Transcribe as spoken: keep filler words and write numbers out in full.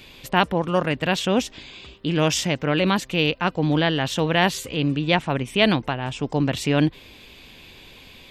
Está por los retrasos y los eh, problemas que acumulan las obras en Villa Fabriciano para su conversión